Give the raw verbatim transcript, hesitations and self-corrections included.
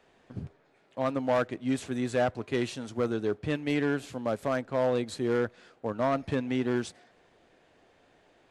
on the market used for these applications, whether they're pin meters from my fine colleagues here or non-pin meters.